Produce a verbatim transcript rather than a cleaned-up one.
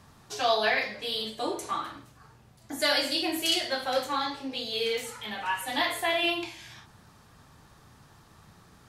stroller, the Photon. So as you can see, the Photon can be used in a bassinet setting,